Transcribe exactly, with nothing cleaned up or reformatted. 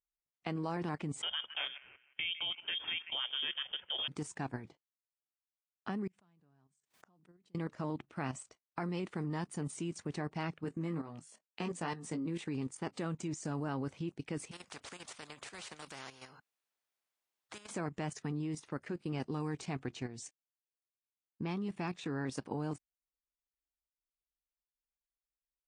and lard are considered discovered. Unrefined oils, called virgin or cold-pressed, are made from nuts and seeds which are packed with minerals, enzymes and nutrients that don't do so well with heat because heat depletes the nutritional value. These are best when used for cooking at lower temperatures. Manufacturers of oils